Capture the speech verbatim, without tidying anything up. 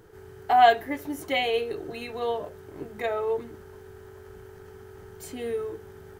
uh, Christmas Day, we will go to